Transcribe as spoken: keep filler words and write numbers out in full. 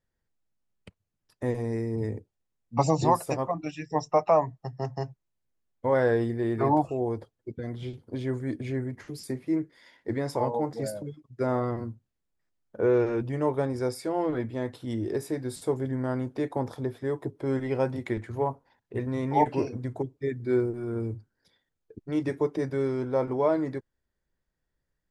Et, Bah, ça se et voit que ça t'es fan raconte. de Jason Statham. Ouais, il est, il De est ouf. trop, trop dingue. J'ai j'ai vu, j'ai vu tous ces films. Eh bien, ça Oh, raconte ouais. l'histoire d'un, euh, d'une organisation eh bien, qui essaie de sauver l'humanité contre les fléaux que peut l'éradiquer, tu vois. Elle n'est ni du Ok. co- du côté de, ni des côtés de la loi, ni de